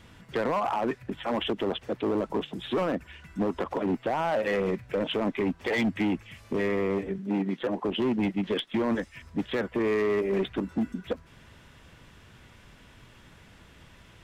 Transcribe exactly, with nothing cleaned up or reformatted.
però ha, diciamo, sotto l'aspetto della costruzione molta qualità, e penso anche ai tempi eh, di, diciamo così, di, di gestione di certe strutture.